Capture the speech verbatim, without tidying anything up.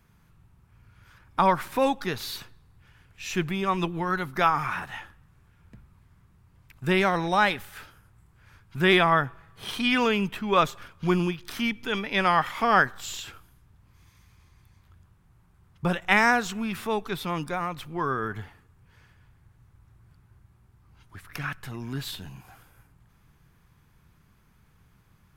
Our focus should be on the Word of God. They are life. They are healing to us when we keep them in our hearts. But as we focus on God's Word, we've got to listen.